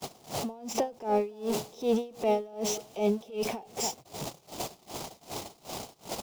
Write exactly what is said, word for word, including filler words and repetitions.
Monster Curry Kiddy Palace and K Cuts